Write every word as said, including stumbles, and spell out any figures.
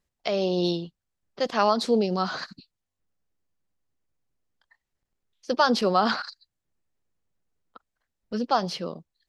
诶，在台湾出名吗？是棒球吗？不是棒球，